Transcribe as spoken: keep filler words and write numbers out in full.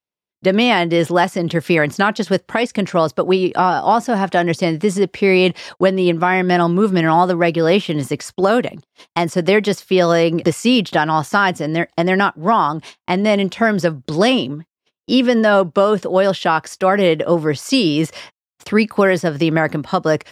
demand is less interference, not just with price controls, but we uh, also have to understand that this is a period when the environmental movement and all the regulation is exploding. And so they're just feeling besieged on all sides, and they're, and they're not wrong. And then in terms of blame, even though both oil shocks started overseas, three quarters of the American public